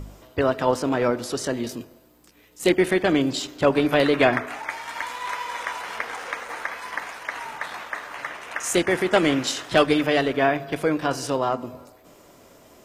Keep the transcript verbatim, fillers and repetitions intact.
pela causa maior do socialismo. Sei perfeitamente que alguém vai alegar. Sei perfeitamente que alguém vai alegar que foi um caso isolado.